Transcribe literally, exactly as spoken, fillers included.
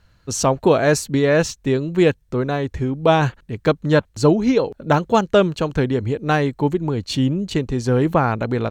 Sóng của ét bê ét tiếng Việt tối nay thứ ba để cập nhật dấu hiệu đáng quan tâm trong thời điểm hiện nay Covid mười chín trên thế giới và đặc biệt là